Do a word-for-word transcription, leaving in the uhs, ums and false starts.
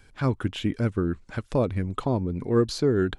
How could she ever have thought him common or absurd?